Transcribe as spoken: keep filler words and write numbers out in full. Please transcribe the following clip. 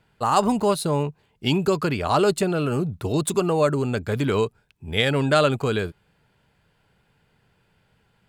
లాభం కోసం ఇంకొకరి ఆలోచనలను దోచుకున్నవాడు ఉన్న గదిలో నేనుండాలనుకోలేదు.